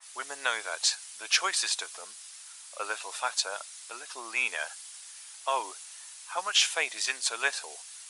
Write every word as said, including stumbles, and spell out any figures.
Women know that the choicest of them, a little fatter, a little leaner. Oh, how much fate is in so little!